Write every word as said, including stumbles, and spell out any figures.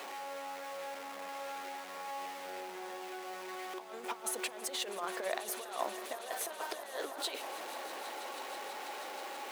past the transition marker as well. Now let's start the logic.